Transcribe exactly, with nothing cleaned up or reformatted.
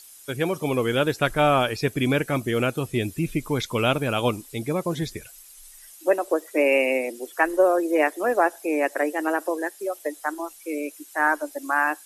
Decíamos, como novedad destaca ese primer campeonato científico escolar de Aragón. ¿En qué va a consistir? Bueno, pues eh, buscando ideas nuevas que atraigan a la población, pensamos que quizá donde más